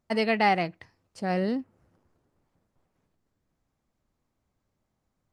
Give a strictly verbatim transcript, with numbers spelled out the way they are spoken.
देगा डायरेक्ट। चल।